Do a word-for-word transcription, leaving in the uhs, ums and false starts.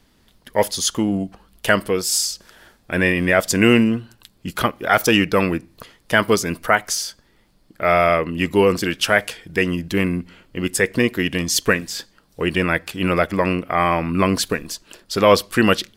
off to school, campus, and then in the afternoon, you come after you're done with campus and pracs, um, you go onto the track. Then you're doing maybe technique, or you're doing sprints, or you're doing like you know like long um long sprints. So that was pretty much